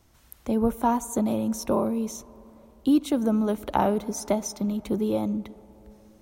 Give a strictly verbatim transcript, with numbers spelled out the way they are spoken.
They were fascinating stories. Each of them lived out his destiny to the end.